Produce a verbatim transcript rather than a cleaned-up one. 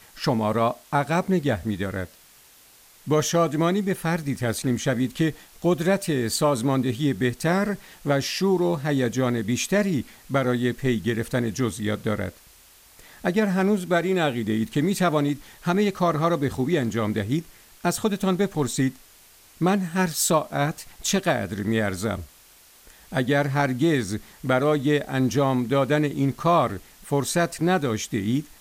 شما را عقب نگه می‌دارد. با شادمانی به فردی تسلیم شوید که قدرت سازماندهی بهتر و شور و هیجان بیشتری برای پی گرفتن جزئیات دارد. اگر هنوز بر این عقیده اید که می توانید همه کارها را به خوبی انجام دهید، از خودتان بپرسید من هر ساعت چقدر می ارزم؟ اگر هرگز برای انجام دادن این کار فرصت نداشته اید،